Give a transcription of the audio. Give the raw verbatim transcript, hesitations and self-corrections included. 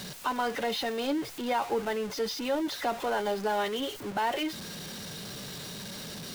Amb el creixement hi ha urbanitzacions que poden esdevenir barris